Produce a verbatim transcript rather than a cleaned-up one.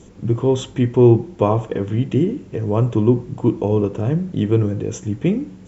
because people bath every day and want to look good all the time even when they're sleeping